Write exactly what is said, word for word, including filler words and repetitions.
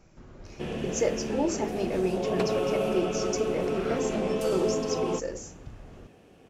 It said schools have made arrangements for candidates to take their papers in enclosed spaces.